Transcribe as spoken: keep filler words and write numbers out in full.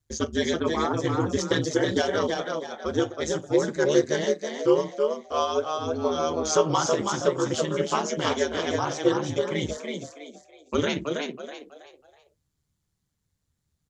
सब जगह तो वहाँ डिस्टेंस ज्यादा होगा और जब ऐसे फोल्ड कर लेते हैं तो सब मास सब पोजीशन के पास में आ गया है, मास डिक्रीज। Alright alright